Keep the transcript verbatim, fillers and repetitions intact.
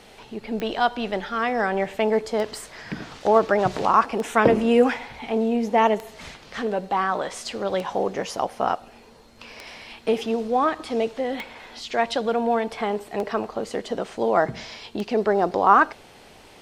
You can be up even higher on your fingertips or bring a block in front of you and use that as kind of a ballast to really hold yourself up. If you want to make the stretch a little more intense and come closer to the floor, you can bring a block